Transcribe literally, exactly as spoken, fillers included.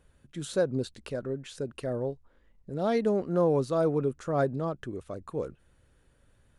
"What you said, Mister Kettridge," said Carroll, "and I don't know as I would have tried not to if I could."